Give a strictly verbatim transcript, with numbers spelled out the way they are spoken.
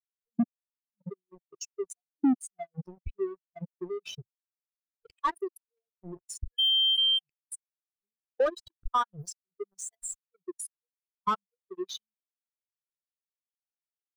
which is Queensland imperial confederation. It has its own rules, forced upon us with the necessity of its obligation